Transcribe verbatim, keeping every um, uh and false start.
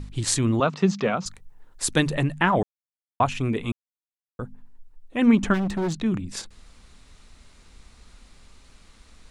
He soon left his desk, spent an hour washing the ink, and returned to his duties.